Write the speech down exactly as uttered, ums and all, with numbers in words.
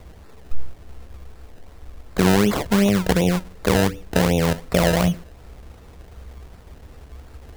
Песня группы Тото.